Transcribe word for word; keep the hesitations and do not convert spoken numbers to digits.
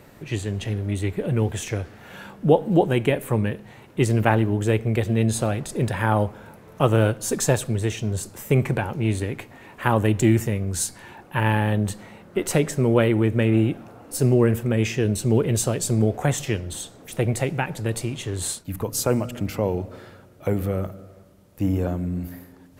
which is in chamber music, an orchestra, what, what they get from it is invaluable because they can get an insight into how other successful musicians think about music, how they do things, and it takes them away with maybe some more information, some more insights, some more questions, which they can take back to their teachers. You've got so much control over the, um,